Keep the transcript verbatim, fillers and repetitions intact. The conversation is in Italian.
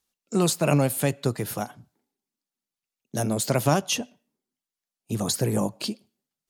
lo strano effetto che fa. La nostra faccia, i vostri occhi,